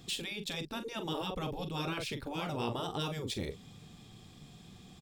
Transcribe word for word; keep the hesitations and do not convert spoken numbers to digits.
શ્રી ચૈતન્ય મહાપ્રભુ દ્વારા શીખવાડવામાં આવ્યું છે.